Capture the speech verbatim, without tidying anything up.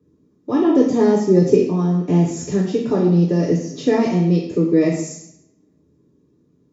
One of the tasks we'll take on as country coordinator is to try and make progress